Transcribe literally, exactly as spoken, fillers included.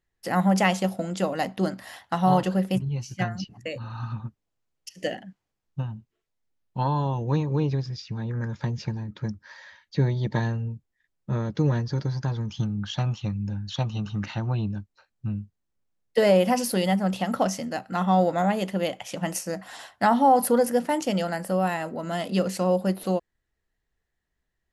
然后加一些红酒来炖，然后哦，就会非常你也是番香。茄对，啊？是的。嗯，哦，我也我也就是喜欢用那个番茄来炖，就一般，呃，炖完之后都是那种挺酸甜的，酸甜挺开胃的。嗯对，它是属于那种甜口型的，然后我妈妈也特别喜欢吃。然后除了这个番茄牛腩之外，我们有时候会做。